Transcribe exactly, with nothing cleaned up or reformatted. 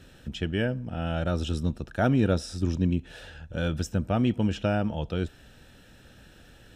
ciebie, raz, że z notatkami, raz z różnymi występami i pomyślałem, o, to jest